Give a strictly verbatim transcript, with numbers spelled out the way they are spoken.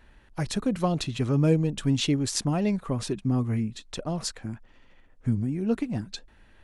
I took advantage of a moment when she was smiling across at Marguerite to ask her, "Whom are you looking at?"